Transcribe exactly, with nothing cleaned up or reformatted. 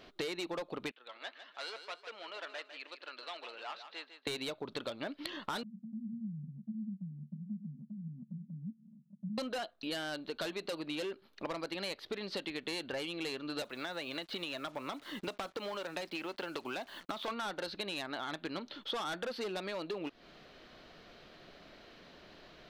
தேதி கூட குறிப்பிட்டிருக்காங்க. அதாவது பத்து மூணு ரெண்டாயிரத்தி இருபத்தி ரெண்டு தான் உங்களுக்கு லாஸ்ட் தேதியா கொடுத்திருக்காங்க. இந்த கல்வி தகுதிகள் அப்புறம் பார்த்தீங்கன்னா எக்ஸ்பீரியன்ஸ் சர்டிஃபிகேட் டிரைவிங்ல இருந்தது அப்படின்னா அதை இணைச்சு நீங்க என்ன பண்ணணும், இந்த பத்து மூணு ரெண்டாயிரத்தி இருபத்தி ரெண்டுக்குள்ள நான் சொன்ன அட்ரஸ்க்கு நீங்க அனுப்பிடணும். ஸோ அட்ரஸ் எல்லாமே வந்து உங்களுக்கு